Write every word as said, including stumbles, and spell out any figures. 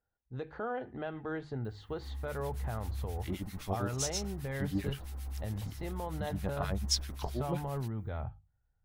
The current members in the Swiss Federal Council are Elaine Berset and Simonetta Sommaruga.